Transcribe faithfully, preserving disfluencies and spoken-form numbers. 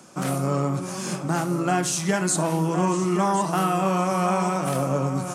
من لشگر سارالله